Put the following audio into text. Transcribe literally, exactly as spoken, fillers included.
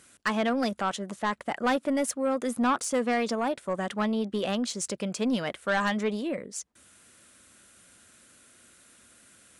I had only thought of the fact that life in this world is not so very delightful that one need be anxious to continue it for a hundred years.